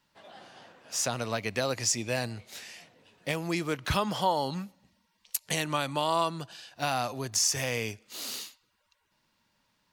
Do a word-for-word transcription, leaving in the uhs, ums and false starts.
Sounded like a delicacy then. And we would come home, and my mom uh, would say,